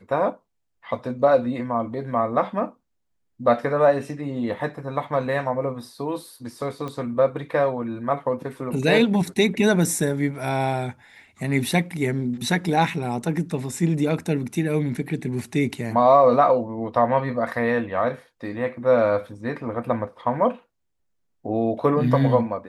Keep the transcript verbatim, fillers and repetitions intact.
انتهى. حطيت بقى دقيق مع البيض مع اللحمة. بعد كده بقى يا سيدي حتة اللحمة اللي هي معمولة بالصوص بالصويا صوص والبابريكا والملح والفلفل زي والكرات. البفتيك كده بس بيبقى يعني بشكل يعني بشكل احلى. اعتقد التفاصيل دي اكتر بكتير قوي من فكرة البفتيك ما يعني. اه لا، و- وطعمها بيبقى خيالي، عارف تقليها كده في الزيت لغاية لما تتحمر، وكل وانت امم. مغمض.